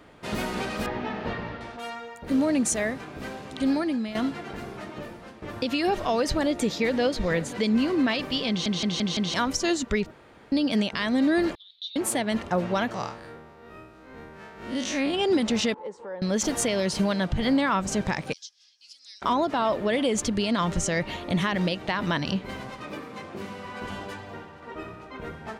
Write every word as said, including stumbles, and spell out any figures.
Good morning, sir. Good morning, ma'am. If you have always wanted to hear those words, then you might be in officer's briefing in the Island Room on June seventh at one o'clock. The training and mentorship is for enlisted sailors who want to put in their officer package. You can learn all about what it is to be an officer and how to make that money.